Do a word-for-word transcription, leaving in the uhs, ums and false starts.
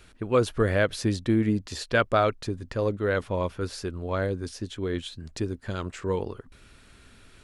It was perhaps his duty to step out to the telegraph office and wire the situation to the comptroller.